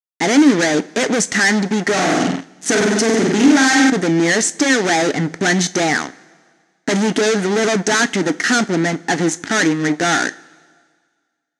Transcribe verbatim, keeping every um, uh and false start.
At any rate, it was time to be going, so he took a beeline for the nearest stairway and plunged down. But he gave the little doctor the compliment of his parting regard.